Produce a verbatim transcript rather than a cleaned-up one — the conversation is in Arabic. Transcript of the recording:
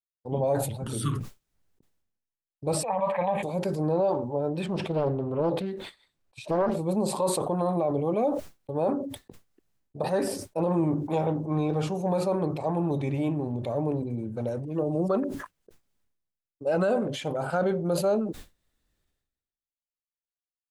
انا معاك في الحته دي. بالظبط. بس انا بتكلم في حته ان انا ما عنديش مشكله ان مراتي تشتغل في بيزنس خاص اكون انا اللي اعمله لها. تمام. بحيث انا من يعني من اللي بشوفه مثلا من تعامل مديرين وتعامل البني ادمين عموما، انا مش هبقى حابب مثلا